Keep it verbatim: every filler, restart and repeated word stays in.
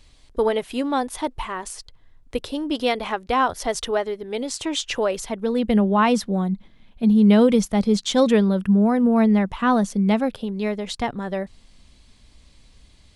But when a few months had passed, the king began to have doubts as to whether the minister's choice had really been a wise one, and he noticed that his children lived more and more in their palace and never came near their stepmother.